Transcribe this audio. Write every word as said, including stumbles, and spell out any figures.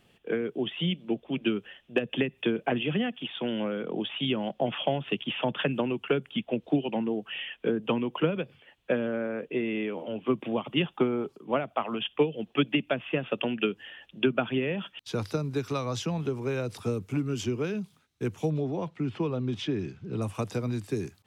euh, aussi beaucoup de, d'athlètes algériens qui sont euh, aussi en, en France et qui s'entraînent dans nos clubs, qui concourent dans nos, euh, dans nos clubs. Euh, et on veut pouvoir dire que, voilà, par le sport, on peut dépasser un certain nombre de, de barrières. Certaines déclarations devraient être plus mesurées et promouvoir plutôt l'amitié et la fraternité.